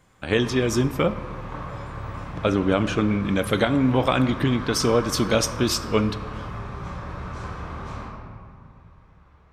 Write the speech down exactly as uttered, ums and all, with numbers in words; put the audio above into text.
Hellseher sind wir. Also wir haben schon in der vergangenen Woche angekündigt, dass du heute zu Gast bist und